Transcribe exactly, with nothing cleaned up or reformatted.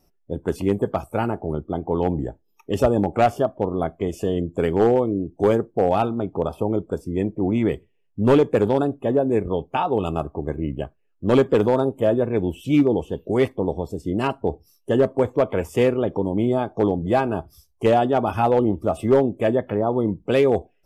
el presidente Pastrana con el Plan Colombia. Esa democracia por la que se entregó en cuerpo, alma y corazón el presidente Uribe. No le perdonan que haya derrotado la narcoguerrilla. No le perdonan que haya reducido los secuestros, los asesinatos, que haya puesto a crecer la economía colombiana, que haya bajado la inflación, que haya creado empleo